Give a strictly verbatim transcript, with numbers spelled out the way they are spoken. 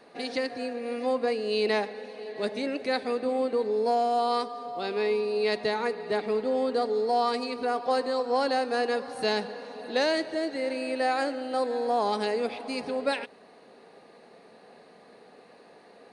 فاحشة مبينة وتلك حدود الله ومن يتعد حدود الله فقد ظلم نفسه لا تدري لعل الله يحدث بعد